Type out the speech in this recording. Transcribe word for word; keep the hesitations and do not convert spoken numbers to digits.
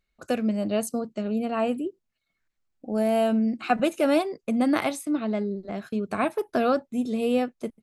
اكتر من الرسم والتلوين العادي. وحبيت كمان ان انا ارسم على الخيوط، عارفه الطرات دي اللي هي